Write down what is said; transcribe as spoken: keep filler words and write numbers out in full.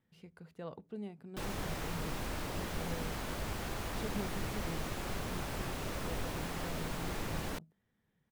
Jako chtěla úplně jako na všechno